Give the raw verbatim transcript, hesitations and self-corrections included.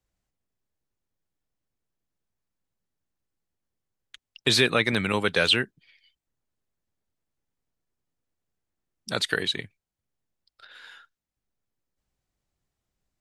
Is it like in the middle of a desert? That's crazy.